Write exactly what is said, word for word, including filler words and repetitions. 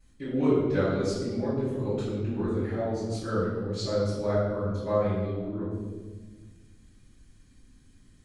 It would, doubtless, be more difficult to endure than Howell's experiment over Silas Blackburn's body in the old room.